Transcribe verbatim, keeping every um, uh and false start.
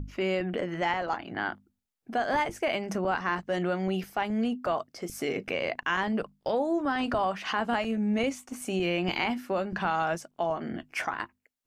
confirmed their lineup. But let's get into what happened when we finally got to circuit, and oh my gosh, have I missed seeing F one cars on track.